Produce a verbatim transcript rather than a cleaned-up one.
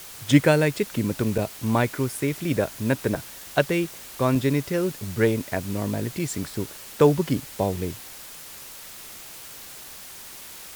ꯓꯤꯀꯥ ꯂꯥꯏꯆꯠꯀꯤ ꯃꯇꯨꯡꯗ ꯃꯥꯏꯀ꯭ꯔꯣꯁꯦꯐꯂꯤꯗ ꯅꯠꯇꯅ ꯑꯇꯩ ꯀꯣꯟꯖꯦꯅꯤꯇꯦꯜ ꯕ꯭ꯔꯦꯟ ꯑꯦꯕꯅꯣꯔꯃꯦꯂꯤꯇꯤꯁꯤꯡꯁꯨ ꯇꯧꯕꯒꯤ ꯄꯥꯎ ꯂꯩ꯫